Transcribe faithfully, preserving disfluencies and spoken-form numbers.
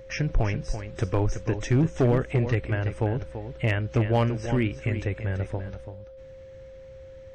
points to both the two four intake manifold and the one three intake manifold.